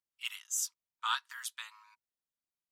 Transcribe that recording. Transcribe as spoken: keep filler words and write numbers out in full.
It is. But there's been